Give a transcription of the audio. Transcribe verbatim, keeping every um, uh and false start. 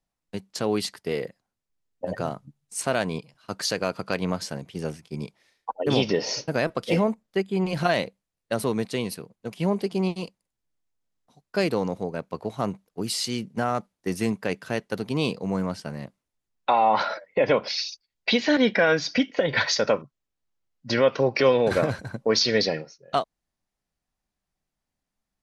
めっちゃ美味しくて、なんか、さらに拍車がかかりましたね、ピザ好きに。あ、いいでも、です。なんかやっぱ基え、本的に、はい。いや、そう、めっちゃいいんですよ。でも基本的に、北海道の方がやっぱご飯美味しいなって前回帰った時に思いましたね。ああ、いやでも、ピザに関し、ピッツァに関しては多分、自分は東京の方が美味しいイメージありますね。あ、